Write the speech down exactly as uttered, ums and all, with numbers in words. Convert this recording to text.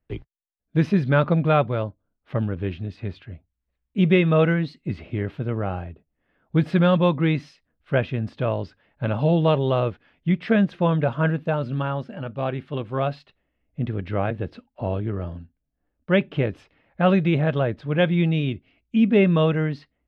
This is Malcolm Gladwell from Revisionist History. eBay Motors is here for the ride. With some elbow grease, fresh installs, and a whole lot of love, you transformed one hundred thousand miles and a body full of rust into a drive that's all your own. Brake kits, L E D headlights, whatever you need, eBay Motors